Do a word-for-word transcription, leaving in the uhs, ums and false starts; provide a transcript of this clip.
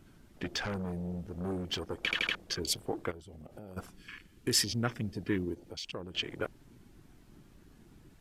determine the moods or the characters of what goes on at Earth. This is nothing to do with astrology.